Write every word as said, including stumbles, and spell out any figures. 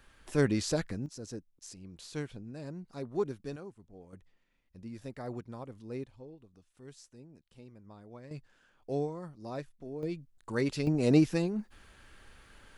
Thirty seconds, as it seemed certain then, I would have been overboard. And do you think I would not have laid hold of the first thing that came in my way? Or, life-buoy, grating, anything?